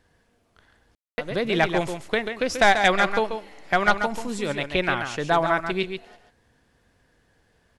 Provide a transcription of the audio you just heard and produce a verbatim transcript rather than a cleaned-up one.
Vedi, la conf questa è una, è una confusione che nasce da un'attività